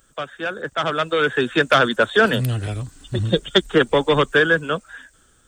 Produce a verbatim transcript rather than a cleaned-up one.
Espacial estás hablando de seiscientas habitaciones, no, claro. uh-huh. que, que pocos hoteles, ¿no?